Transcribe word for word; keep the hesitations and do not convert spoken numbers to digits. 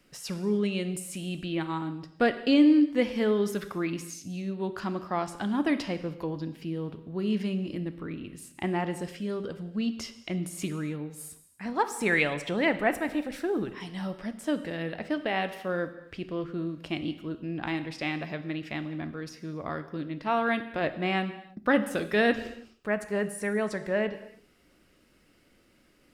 cerulean sea beyond. But in the hills of Greece, you will come across another type of golden field waving in the breeze, and that is a field of wheat and cereals. I love cereals, Julia. Bread's my favorite food. I know, bread's so good. I feel bad for people who can't eat gluten. I understand I have many family members who are gluten intolerant, but man, bread's so good. Bread's good. Cereals are good.